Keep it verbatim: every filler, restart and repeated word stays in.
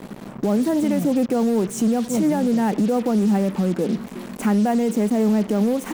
원산지를 속일 경우 징역 칠 년이나 일억 원 이하의 벌금, 잔반을 재사용할 경우